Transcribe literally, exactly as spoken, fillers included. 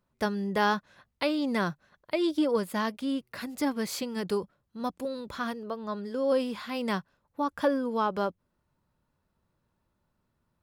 ꯃꯇꯝꯗ ꯑꯩꯅ ꯑꯩꯒꯤ ꯑꯣꯖꯥꯒꯤ ꯈꯟꯖꯕꯁꯤꯡ ꯑꯗꯨ ꯃꯄꯨꯡ ꯐꯥꯍꯟꯕ ꯉꯝꯂꯣꯏ ꯍꯥꯏꯅ ꯋꯥꯈꯜ ꯋꯥꯕ